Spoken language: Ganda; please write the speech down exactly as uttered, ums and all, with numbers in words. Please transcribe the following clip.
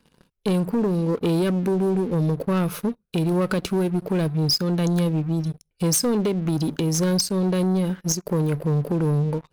Enkulungo eya bbululu omukwafu eri wakati w'ebikula by'ensonda nnya bibiri. Ensonda ebbiri eza nsonda nnya zikonye ku nkulungo.